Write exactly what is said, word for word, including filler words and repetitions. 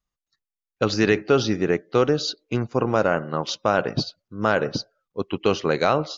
Els directors i directores informaran als pares, mares o tutors legals